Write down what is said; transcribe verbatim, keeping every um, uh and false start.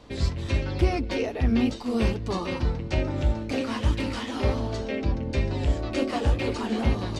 ¿Qué quiere mi cuerpo? ¡Qué calor, qué calor! ¡Qué calor, qué calor!